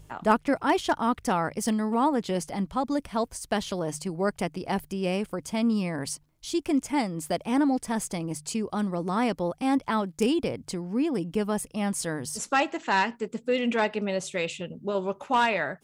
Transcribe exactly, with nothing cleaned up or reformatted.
Doctor Aisha Akhtar is a neurologist and public health specialist who worked at the F D A for ten years. She contends that animal testing is too unreliable and outdated to really give us answers. Despite the fact that the Food and Drug Administration will require